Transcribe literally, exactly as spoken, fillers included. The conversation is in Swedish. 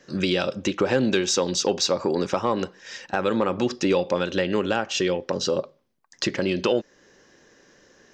via Dick Hendersons observationer, för han, även om han har bott i Japan väldigt länge och lärt sig Japan, så tycker han ju inte om